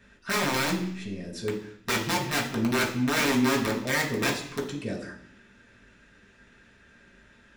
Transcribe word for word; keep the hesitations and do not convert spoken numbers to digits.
"Aye," she answered, "but he'd have been worth more a year than all the rest put together."